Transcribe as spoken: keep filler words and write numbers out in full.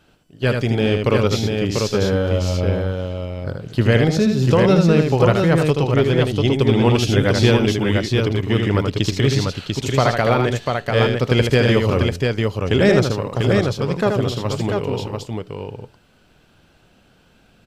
για την πρόταση της, της ε, κυβέρνησης, ζητώντας να υπογραφεί αυτό το οποίο δεν έχει γίνει, το μνημόνιο συνεργασίας με το Υπουργείο Κλιματικής Κρίσης, που τους παρακαλάνε τα τελευταία δύο χρόνια. Και λέει να σεβαστούμε το...